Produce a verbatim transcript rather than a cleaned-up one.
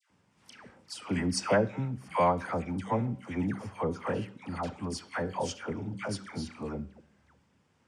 Zu Lebzeiten war Carrington wenig erfolgreich und hatte nur zwei Ausstellungen als Künstlerin.